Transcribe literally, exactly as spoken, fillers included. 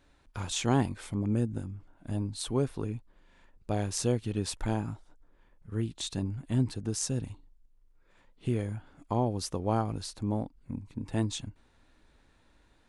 I shrank from amid them, and swiftly, by a circuitous path, reached and entered the city. Here all was the wildest tumult and contention.